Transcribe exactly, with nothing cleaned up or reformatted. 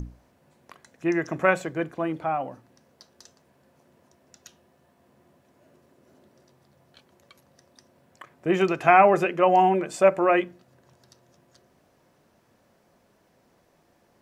Give your compressor good clean power. These are the towers that go on that separate